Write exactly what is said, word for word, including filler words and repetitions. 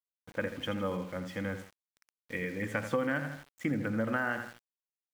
estar escuchando canciones eh, de esa zona sin entender nada.